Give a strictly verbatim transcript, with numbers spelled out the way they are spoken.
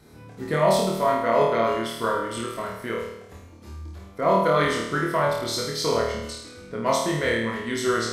We can also define valid values for our user-defined field. Valid values are predefined specific selections that must be made when a user is